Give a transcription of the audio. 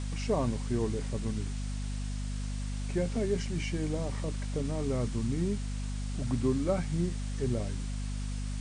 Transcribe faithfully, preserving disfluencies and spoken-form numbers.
עכשיו אנוכי הולך, אדוני. כי אתה, יש לי שאלה אחת קטנה לאדוני, וגדולה היא אליי.